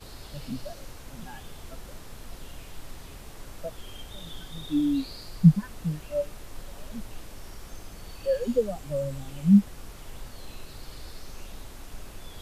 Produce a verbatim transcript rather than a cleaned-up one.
That's even better than that. Okay. But the compaction of there is a lot going on.